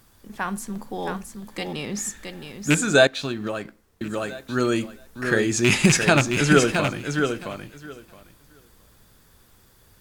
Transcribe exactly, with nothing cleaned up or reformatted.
found some cool, found some cool good news. Good news. This is actually like like actually really, like, really crazy. It's kind of it's really funny. It's really funny. It's really funny.